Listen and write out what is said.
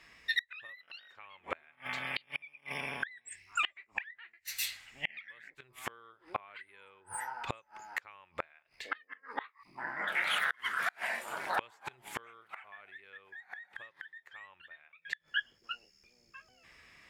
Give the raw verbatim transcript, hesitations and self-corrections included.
Pup Combat. Bustin' Fur Audio Pup Combat. Bustin' Fur Audio Pup Combat.